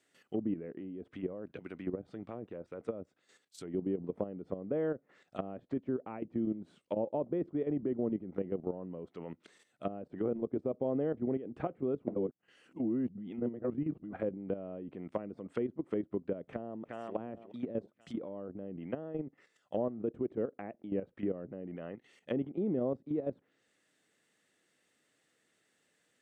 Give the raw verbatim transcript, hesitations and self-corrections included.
We'll be there, E S P R, W W Wrestling Podcast. That's us. So you'll be able to find us on there. Uh, Stitcher, iTunes, all, all, basically any big one you can think of, we're on most of them. Uh, so go ahead and look us up on there. If you want to get in touch with us, we know what we're ahead and uh, you can find us on Facebook, facebook.com slash ESPR ninety-nine, on the Twitter at E S P R ninety-nine, and you can email us, E S